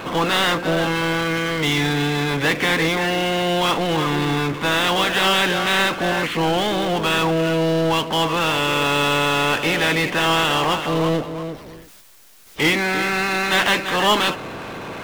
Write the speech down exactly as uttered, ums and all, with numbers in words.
خلقناكم من ذكر وأنثى وجعلناكم شعوبا وقبائل لتعارفوا إن أكرمكم